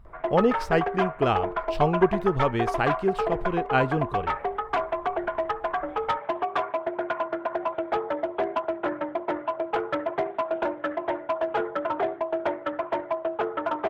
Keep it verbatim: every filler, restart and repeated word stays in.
অনেক cycling club সংগঠিতভাবে cycle সফরের আয়োজন করে।